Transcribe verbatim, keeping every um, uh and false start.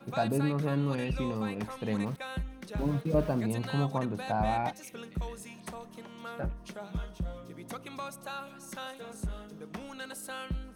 tal vez no sean nueve, sino extremos. Fungió también como cuando estaba